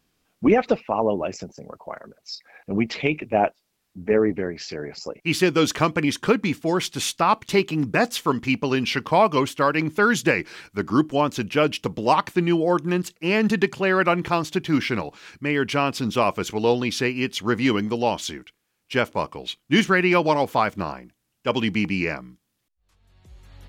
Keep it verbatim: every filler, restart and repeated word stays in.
We have to follow licensing requirements, and we take that very, very seriously. He said those companies could be forced to stop taking bets from people in Chicago starting Thursday. The group wants a judge to block the new ordinance and to declare it unconstitutional. Mayor Johnson's office will only say it's reviewing the lawsuit. Jeff Buckles, News Radio one oh five point nine, W B B M.